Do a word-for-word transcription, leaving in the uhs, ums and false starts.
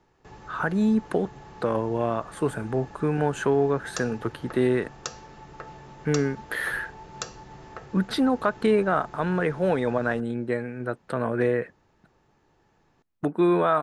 ハリー・ポッターは、そうですね、僕も小学生の時で、うん、うちの家系があんまり本を読まない人間だったので、僕は